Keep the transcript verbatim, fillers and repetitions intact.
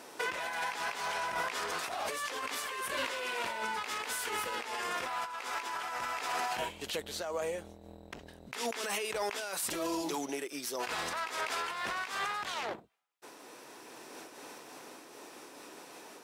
You check this out right here. Dude wanna hate on us, dude. Dude need to ease on.